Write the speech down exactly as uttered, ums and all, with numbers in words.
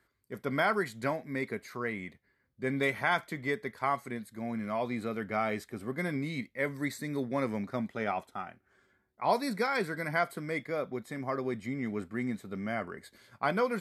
if the Mavericks don't make a trade, then they have to get the confidence going in all these other guys, because we're going to need every single one of them come playoff time. All these guys are going to have to make up what Tim Hardaway Junior was bringing to the Mavericks. I know there's